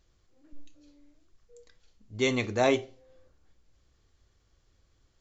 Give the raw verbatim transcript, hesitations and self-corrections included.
денег дай